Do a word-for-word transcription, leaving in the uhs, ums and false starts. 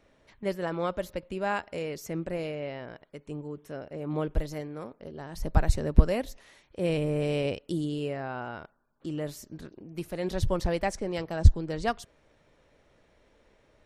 Des de la meva perspectiva, eh, sempre he tingut eh, molt present, no? La separació de poders eh, i, eh, i les diferents responsabilitats que n'hi ha en cadascun dels llocs.